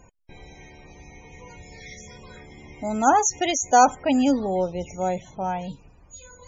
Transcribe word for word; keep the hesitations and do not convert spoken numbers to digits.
У нас приставка не ловит Wi-Fi.